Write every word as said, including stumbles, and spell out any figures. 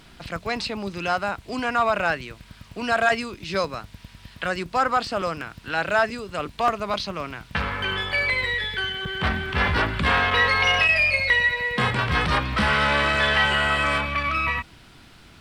A freqüència modulada, una nova ràdio, una ràdio jove. Ràdio Port Barcelona, la ràdio del Port de Barcelona.